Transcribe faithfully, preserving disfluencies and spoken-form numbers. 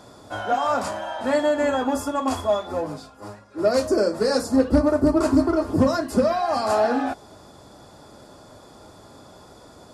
Ja, nee, nee, nee, da musst du noch mal fragen, glaube ich. Leute, wer ist hier? Primetime!